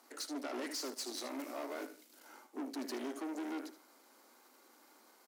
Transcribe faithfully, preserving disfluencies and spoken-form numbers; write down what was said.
mit Alexa zusammenarbeiten und die Telekom will nicht